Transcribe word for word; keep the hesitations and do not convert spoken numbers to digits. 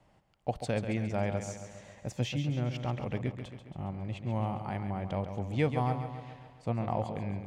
auch zu erwähnen sei, dass es verschiedene Standorte gibt. Ähm, nicht nur einmal dort, wo wir waren, sondern auch in